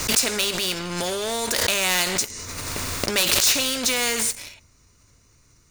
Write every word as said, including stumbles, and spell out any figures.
to maybe mold and make changes